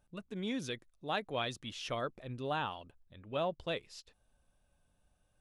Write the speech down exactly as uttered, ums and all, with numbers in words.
Let the music likewise be sharp and loud and well placed.